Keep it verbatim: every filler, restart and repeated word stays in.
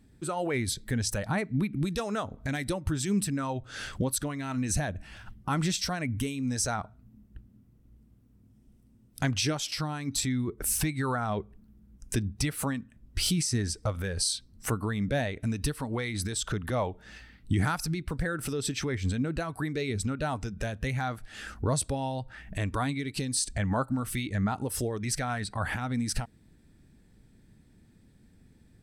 Is always going to stay. I we we don't know, and I don't presume to know what's going on in his head. I'm just trying to game this out. I'm just trying to figure out the different pieces of this for Green Bay and the different ways this could go. You have to be prepared for those situations. And no doubt Green Bay is. No doubt that, that they have Russ Ball and Brian Gutekunst and Mark Murphy and Matt LaFleur. These guys are having these conversations.